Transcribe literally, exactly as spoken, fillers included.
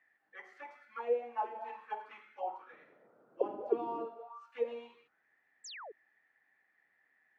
It's sixth of May nineteen fifty-four today. One tall, skinny,